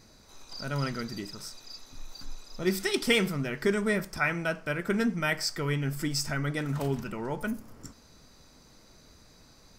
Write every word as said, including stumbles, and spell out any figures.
I don't want to go into details. But if they came from there, couldn't we have timed that better? Couldn't Max go in and freeze time again and hold the door open?